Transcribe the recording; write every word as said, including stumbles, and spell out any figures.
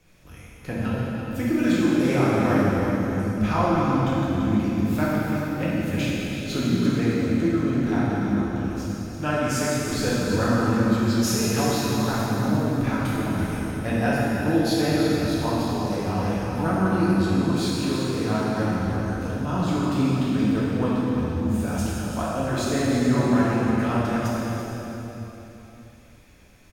can help. Think of it as your A I writing partner, empowering you to communicate effectively and efficiently so you can make a bigger impact in the workplace. ninety-six percent of Grammarly users say it helps them craft a more impactful writing. And as the gold standard of responsible A I, Grammarly is your secure A I writing partner that allows your team to make their point and move faster by understanding your writing